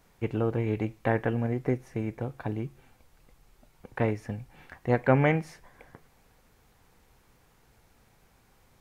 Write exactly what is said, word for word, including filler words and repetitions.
घेतलं होतं हेडिंग टायटलमध्ये तेच आहे, इथं खाली काहीच नाही. त्या कमेंट्स